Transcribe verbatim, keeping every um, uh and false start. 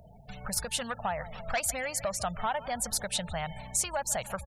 Prescription required. Price varies both on product and subscription plan. See website for